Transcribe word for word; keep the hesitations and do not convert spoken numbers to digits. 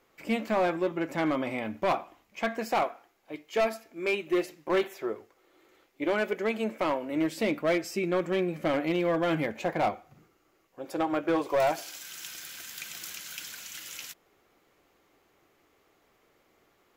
You can't tell I have a little bit of time on my hand, but check this out. I just made this breakthrough. You don't have a drinking fountain in your sink, right? See, no drinking fountain anywhere around here. Check it out. Rinsing out my Bill's glass.